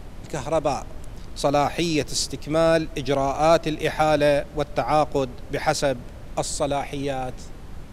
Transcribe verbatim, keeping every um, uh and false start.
الكهرباء صلاحية استكمال إجراءات الإحالة والتعاقد بحسب الصلاحيات